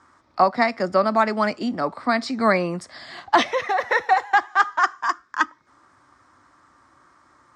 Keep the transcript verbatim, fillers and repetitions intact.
Okay? Because don't nobody want to eat no crunchy greens.